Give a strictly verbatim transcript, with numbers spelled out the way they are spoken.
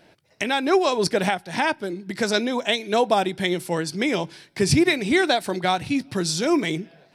And I knew what was going to have to happen because I knew ain't nobody paying for his meal because he didn't hear that from God. He's presuming